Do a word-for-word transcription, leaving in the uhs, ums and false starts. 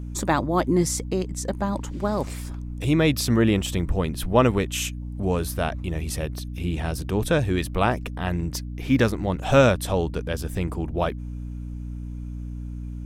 It's about whiteness, it's about wealth. He made some really interesting points, one of which was that, you know, he said he has a daughter who is black and he doesn't want her told that there's a thing called white